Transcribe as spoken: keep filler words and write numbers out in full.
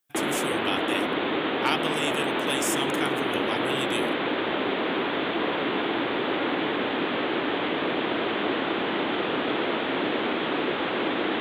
too sure about that. I believe it'll play some kind of a role. I really do.